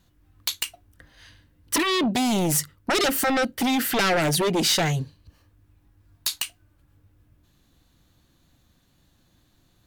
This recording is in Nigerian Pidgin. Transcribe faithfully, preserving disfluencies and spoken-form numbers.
three bees wey dey follow three flowers wey dey shine.